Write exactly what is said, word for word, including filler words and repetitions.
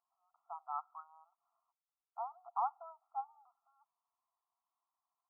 send-off for him. And also exciting to see